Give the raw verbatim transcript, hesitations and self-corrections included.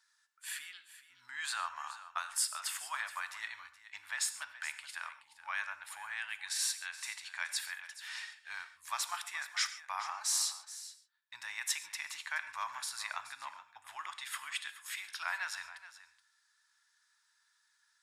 Viel, viel mühsamer als, als vorher bei dir im Investmentbanking. Da war ja dein vorheriges äh, Tätigkeitsfeld. Äh, was macht dir Spaß in der jetzigen Tätigkeit und warum hast du sie angenommen, obwohl doch die Früchte viel kleiner sind?